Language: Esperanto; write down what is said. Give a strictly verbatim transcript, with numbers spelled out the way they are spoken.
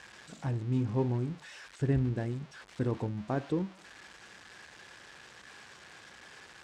al mi homoj fremdaj pro kompato?